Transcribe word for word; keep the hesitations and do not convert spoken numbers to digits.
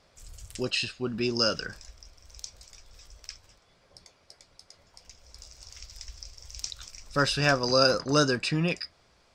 which would be leather. First we have a le leather tunic.